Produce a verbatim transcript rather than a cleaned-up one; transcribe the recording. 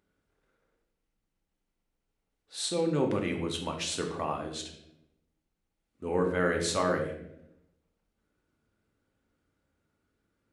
So nobody was much surprised, nor very sorry.